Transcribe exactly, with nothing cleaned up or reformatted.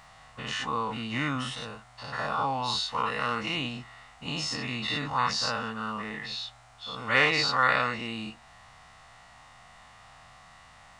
which will be used to cut holes for the L E D, needs to be two point seven millimeters. So the radius of our L E D